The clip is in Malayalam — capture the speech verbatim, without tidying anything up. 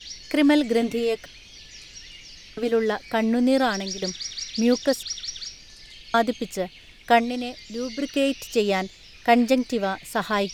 ക്രിമൽ ഗ്രന്ഥിയെ കണ്ണുനീർ ആണെങ്കിലും മ്യൂക്കസ് ഉത്പാദിപ്പിച്ച് കണ്ണിനെ ലൂബ്രിക്കേറ്റ് ചെയ്യാൻ കൺജങ്ക്റ്റിവ സഹായിക്കുന്നു.